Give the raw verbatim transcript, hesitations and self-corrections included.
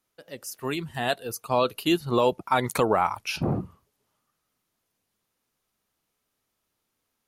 The extreme head is called keyslope anchorage.